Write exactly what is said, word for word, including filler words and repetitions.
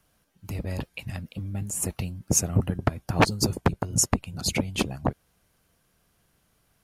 They were in an immense setting surrounded by thousands of people speaking a strange language.